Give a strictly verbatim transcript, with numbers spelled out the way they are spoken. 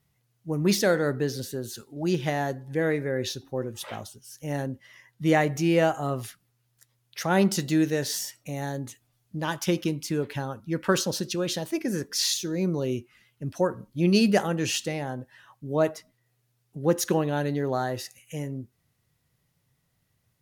when we started our businesses, we had very, very supportive spouses. And the idea of trying to do this and not take into account your personal situation, I think is extremely important. You need to understand what what's going on in your life and